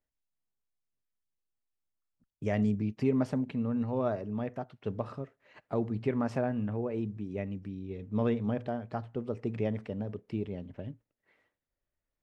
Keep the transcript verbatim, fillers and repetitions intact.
يعني بيطير مثلا، ممكن نقول ان هو الميه بتاعته بتتبخر، او بيطير مثلا ان هو ايه بي يعني بي الميه المية بتاع- بتاعته بتفضل تجري يعني كأنها بتطير يعني، فاهم؟